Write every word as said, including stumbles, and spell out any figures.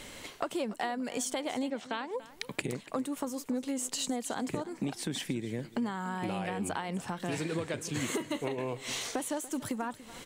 Okay, ähm, ich stelle dir einige Fragen. Okay. Und du versuchst möglichst schnell zu antworten. Okay. Nicht zu schwierig, ja? Nein, Nein, ganz einfache. Wir sind immer ganz lieb. Oh, oh. Was hörst du privat?